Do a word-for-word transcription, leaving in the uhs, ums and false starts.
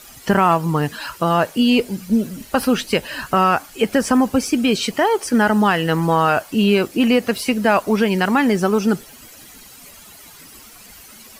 травмы. И, послушайте, это само по себе считается нормальным, и, или это всегда уже ненормально и заложено